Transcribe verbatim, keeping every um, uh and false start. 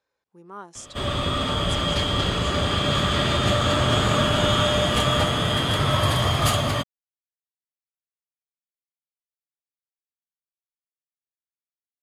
We must.